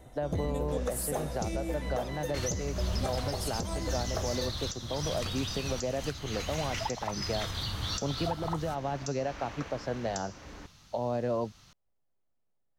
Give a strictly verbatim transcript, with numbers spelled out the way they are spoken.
मतलब ऐसे में ज़्यादातर गाने ना अगर वैसे नॉर्मल क्लासिक गाने बॉलीवुड के सुनता हूँ तो अरिजीत सिंह वगैरह के सुन लेता हूँ आज के टाइम के यार। उनकी मतलब मुझे आवाज़ वगैरह काफ़ी पसंद है यार। और